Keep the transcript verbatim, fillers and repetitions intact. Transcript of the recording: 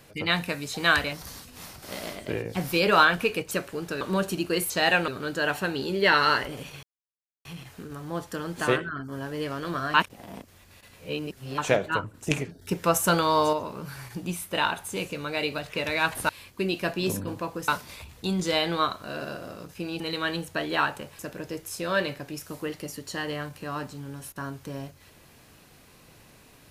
neanche avvicinare. Eh, sì. È vero anche che c'è appunto molti di questi c'erano, avevano già la famiglia, e, eh, ma molto lontana, sì. non la vedevano mai. E certo. sì, che... che possano distrarsi e che magari qualche ragazza, quindi capisco un po' questa ingenua, eh, finire nelle mani sbagliate, questa protezione, capisco quel che succede anche oggi nonostante